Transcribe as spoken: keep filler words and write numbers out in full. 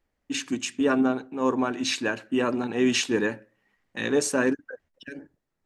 iş güç, bir yandan normal işler, bir yandan ev işleri e, vesaire derken